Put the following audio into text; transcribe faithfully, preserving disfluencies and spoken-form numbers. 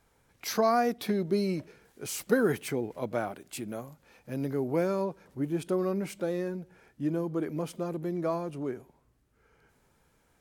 Try to be spiritual about it, you know. And they go, well, we just don't understand, you know, but it must not have been God's will.